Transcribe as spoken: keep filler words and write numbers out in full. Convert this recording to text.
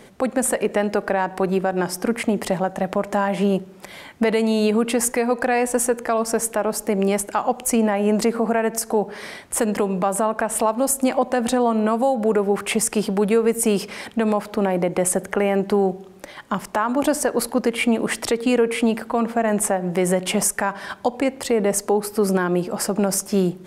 Pojďme se i tentokrát podívat na stručný přehled reportáží. Vedení Jihočeského kraje se setkalo se starosty měst a obcí na Jindřichohradecku. Centrum Bazalka slavnostně otevřelo novou budovu v Českých Budějovicích. Domov tu najde deset klientů. A v Táboře se uskuteční už třetí ročník konference Vize Česka. Opět přijede spoustu známých osobností.